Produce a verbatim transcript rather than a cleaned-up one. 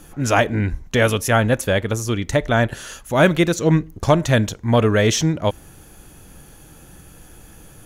Seiten der sozialen Netzwerke. Das ist so die Tagline. Vor allem geht es um Content Moderation auf